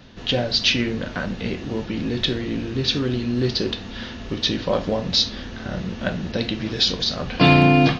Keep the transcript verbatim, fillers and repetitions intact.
jazz tune, and it will be literally literally littered with two five ones, um, and they give you this sort of sound.